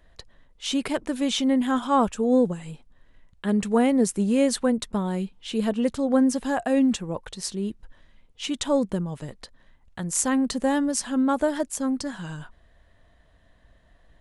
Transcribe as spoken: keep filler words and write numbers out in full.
She kept the vision in her heart always, and when, as the years went by, she had little ones of her own to rock to sleep, she told them of it, and sang to them as her mother had sung to her.